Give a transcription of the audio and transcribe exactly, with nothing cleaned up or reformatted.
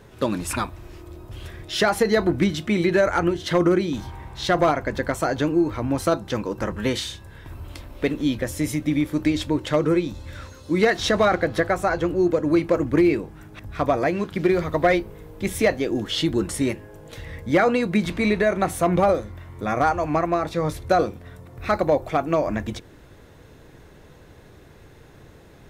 tongani sngam. Syasedia bu B J P leader Anuj Chowdhury sabar ka jakasa jang u hamosat jang Uttar Pradesh. Pen i ka C C T V footage bu Chowdhury uyat sabar ka jakasa jang u bar wei par breu haba laingut ki breu hakabai kisiat ye u shibun sin. Yauni B J P leader na sambal lara no marmar che hospital hakabau khlatno na ki